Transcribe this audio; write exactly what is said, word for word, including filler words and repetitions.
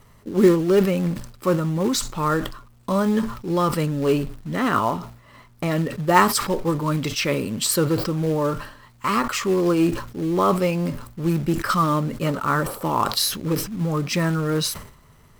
we're living, for the most part, unlovingly now, and that's what we're going to change, so that the more actually loving we become in our thoughts, with more generous,